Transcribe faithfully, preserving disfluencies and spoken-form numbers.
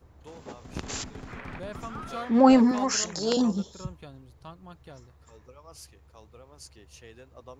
Beyefendi uçağım. Muy muş geni. Kaldıralım kendimizi. Tank mak geldi. Kaldıramaz ki. Kaldıramaz ki. Şeyden adam